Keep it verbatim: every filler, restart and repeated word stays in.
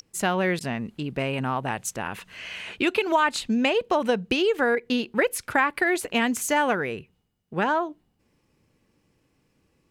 sellers and eBay and all that stuff. You can watch Maple the beaver eat Ritz crackers and celery. Well,